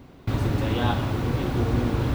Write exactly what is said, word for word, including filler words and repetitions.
สิ่งใดยากที่กู